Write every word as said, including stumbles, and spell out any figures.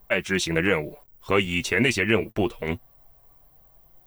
在执行的任务和以前那些任务不同。